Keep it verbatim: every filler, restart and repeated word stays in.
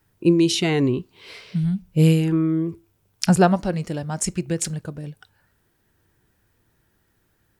עם מי שאני. Mm-hmm. אז למה פנית אליי? מה ציפית בעצם לקבל?